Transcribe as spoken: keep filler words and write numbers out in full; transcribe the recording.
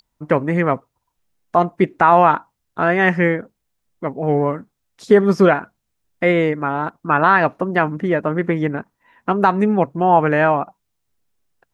จบนี่คือแบบตอนปิดเตาอ่ะอะไรง่ายคือแบบโอ้โหเค็มสุดอ่ะเอ้หมาหมาล่ากับต้มยำพี่อะตอนพี่ไปกินอ่ะน้ำดำนี่หมดหม้อไปแล้วอ่ะ